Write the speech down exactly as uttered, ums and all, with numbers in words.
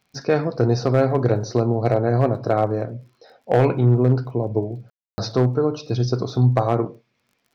Vídeňského tenisového grandslamu hraného na trávě All England Clubu nastoupilo čtyřicet osm párů.